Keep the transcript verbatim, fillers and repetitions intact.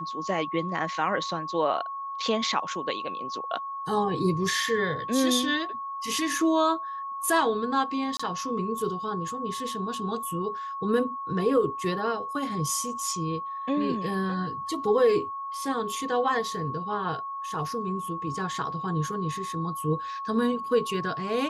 族在云南反而算作偏少数的一个民族了。哦，也不是，其实只是说在我们那边少数民族的话，你说你是什么什么族，我们没有觉得会很稀奇，你嗯、呃、就不会像去到外省的话，少数民族比较少的话，你说你是什么族，他们会觉得哎